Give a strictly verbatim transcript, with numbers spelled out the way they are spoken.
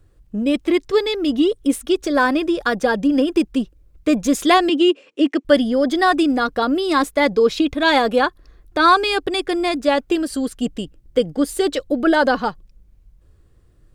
नेतृत्व ने मिगी इसगी चलाने दी अजादी नेईं दित्ती ते जिसलै मिगी इक परियोजना दी नाकामी आस्तै दोशी ठर्हाया गेआ तां में अपने कन्नै जैदती मसूस कीती ते गुस्से च उब्बला दा हा।